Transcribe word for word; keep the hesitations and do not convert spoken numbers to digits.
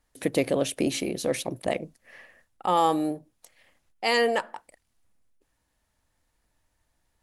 particular species or something. Um, and